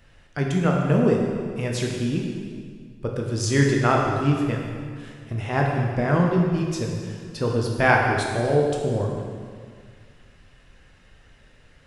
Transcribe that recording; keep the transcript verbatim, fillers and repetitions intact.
"I do not know it," answered he. But the vizier did not believe him, and had him bound and beaten till his back was all torn.